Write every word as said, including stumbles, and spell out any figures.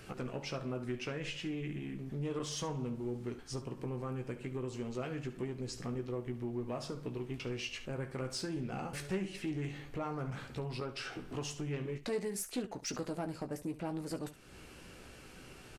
a ten obszar na dwie części, nierozsądne byłoby zaproponowanie takiego rozwiązania, gdzie po jednej stronie drogi byłby basen, po drugiej część rekreacyjna. W tej chwili planem tą rzecz prostujemy. To jeden z kilku przygotowanych obecnie planów zagospodarowania